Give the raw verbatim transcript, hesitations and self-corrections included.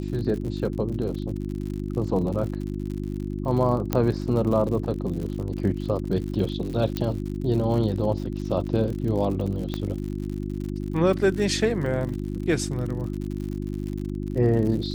yüz yetmiş yapabiliyorsun hız olarak. Ama tabi sınırlarda takılıyorsun. iki üç saat bekliyorsun derken yine on yedi on sekiz saate yuvarlanıyor süre. Sınır dediğin şey mi yani? Türkiye sınırı mı? Ee,